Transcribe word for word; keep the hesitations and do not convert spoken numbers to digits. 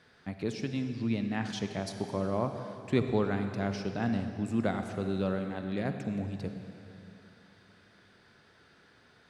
مرکز شدیم روی نقش کسب و کارها توی پررنگ‌تر شدن حضور افراد دارای معلولیت تو محیط